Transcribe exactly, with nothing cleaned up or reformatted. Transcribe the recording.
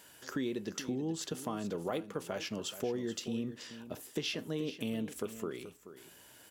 created the tools to find the right professionals for your team efficiently and for free.